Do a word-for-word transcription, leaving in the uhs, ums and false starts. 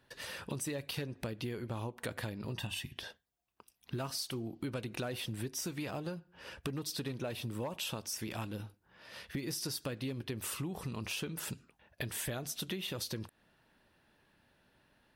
Und sie erkennt bei dir überhaupt gar keinen Unterschied. Lachst du über die gleichen Witze wie alle? Benutzt du den gleichen Wortschatz wie alle? Wie ist es bei dir mit dem Fluchen und Schimpfen? Entfernst du dich aus dem